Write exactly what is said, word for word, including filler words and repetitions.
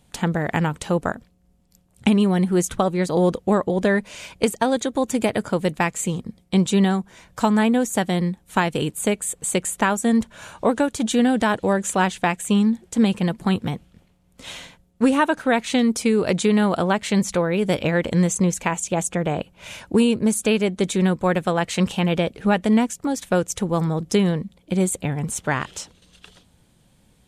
September and October. Anyone who is twelve years old or older is eligible to get a COVID vaccine. In Juneau, call nine oh seven, five eight six, six thousand or go to juneau.org slash vaccine to make an appointment. We have a correction to a Juneau election story that aired in this newscast yesterday. We misstated the Juneau Board of Election candidate who had the next most votes to Will Muldoon. It is Aaron Spratt.